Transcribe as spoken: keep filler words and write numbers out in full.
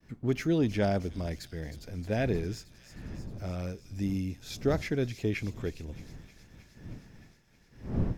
which really jive with my experience, and that is uh, the structured educational curriculum.